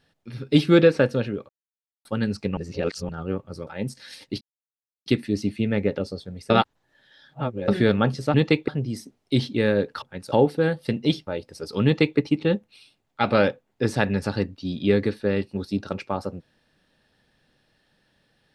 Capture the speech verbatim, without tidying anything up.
Ich würde jetzt halt zum Beispiel Freundin ist genau das sicherliche Szenario, also eins. Ich gebe für sie viel mehr Geld aus, als für mich selber. Aber für manche Sachen nötig bin, die ich ihr kaufe, finde ich, weil ich das als unnötig betitel. Aber es ist halt eine Sache, die ihr gefällt, wo sie dran Spaß hat.